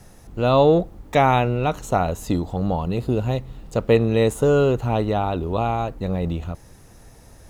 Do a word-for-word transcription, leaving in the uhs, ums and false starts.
แล้วการรักษาสิวของหมอนี่คือให้จะเป็นเลเซอร์ทายาหรือว่ายังไงดีครับ